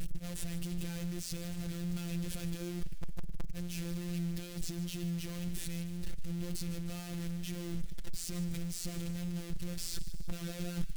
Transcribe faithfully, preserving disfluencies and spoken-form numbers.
Well, thank you kindly, sir, I don't mind if I do. And shivering dirty gin joint fiend, and what's in a bar and joke, something sudden and hopeless, la la la.